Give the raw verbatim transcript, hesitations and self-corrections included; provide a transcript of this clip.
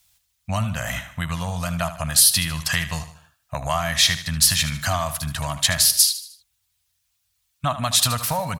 One day we will all end up on a steel table, a Y-shaped incision carved into our chests. Not much to look forward